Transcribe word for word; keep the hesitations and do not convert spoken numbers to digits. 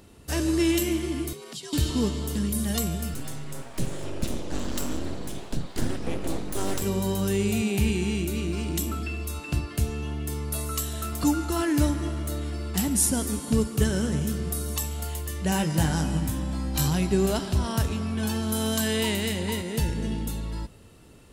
Em nghĩ trong cuộc đời này có đôi cũng có lúc em giận cuộc đời đã làm hai đứa hai nơi.